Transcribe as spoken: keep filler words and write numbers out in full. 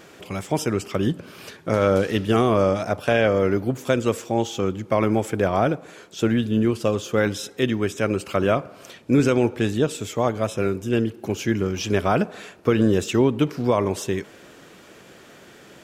Entre la France et l'Australie, euh, eh bien, euh, après euh, le groupe Friends of France euh, du Parlement fédéral, celui du New South Wales et du Western Australia, nous avons le plaisir ce soir, grâce à notre dynamique consul général, Paul Ignacio, de pouvoir lancer